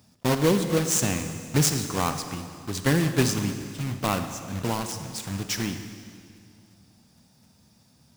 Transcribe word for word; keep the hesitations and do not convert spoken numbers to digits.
While Rosebreast sang, Missus Grosbeak was very busily picking buds and blossoms from the tree.